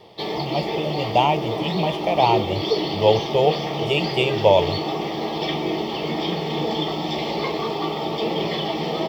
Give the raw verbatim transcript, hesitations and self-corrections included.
A Masculinidade Desmascarada, do autor J J Bola.